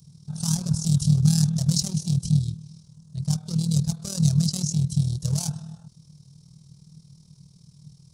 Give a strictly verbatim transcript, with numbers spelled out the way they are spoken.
คล้ายกับ ซี ที มากแต่ไม่ใช่ ซี ที นะครับตัว Linear Coupler เนี่ยไม่ใช่ ซี ที แต่ว่า